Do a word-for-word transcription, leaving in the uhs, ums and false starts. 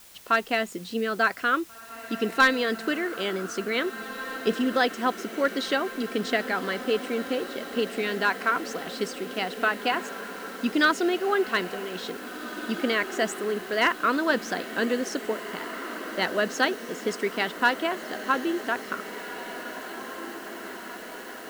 podcast at gmail dot com. You can find me on Twitter and Instagram. If you'd like to help support the show, you can check out my Patreon page at patreon dot com slash historycashpodcast. You can also make a one-time donation. You can access the link for that on the website under the support tab. That website is history cash podcast dot podbean dot com.